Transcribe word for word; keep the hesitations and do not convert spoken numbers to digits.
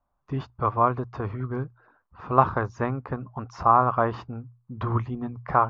Dicht bewaldete Hügel, flache Senken und zahlreichen Dolinen, Kar